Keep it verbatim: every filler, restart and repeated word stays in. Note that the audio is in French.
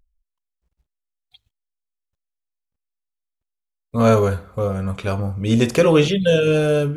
Ouais, ouais, ouais, ouais, non, clairement. Mais il est de quelle origine, euh,